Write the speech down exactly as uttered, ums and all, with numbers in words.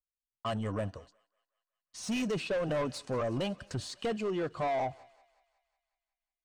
on your rental. See the show notes for a link to schedule your call